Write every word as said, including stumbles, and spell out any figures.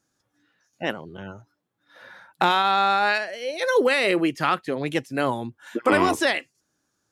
I don't know. Uh, in a way, we talk to him, we get to know him. But I will say,